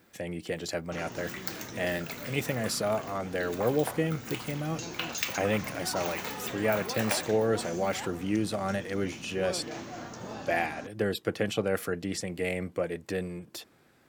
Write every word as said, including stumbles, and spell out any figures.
thing. You can't just have money out there. And anything I saw on their werewolf game that came out, I think I saw like three out of ten scores. I watched reviews on it. It was just bad. There's potential there for a decent game, but it didn't